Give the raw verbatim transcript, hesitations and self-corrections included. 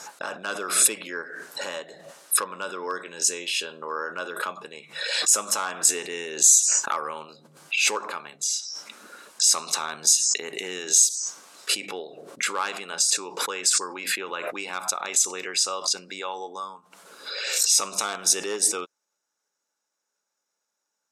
another figurehead from another organization or another company. Sometimes it is our own shortcomings. Sometimes it is people driving us to a place where we feel like we have to isolate ourselves and be all alone. Sometimes it is those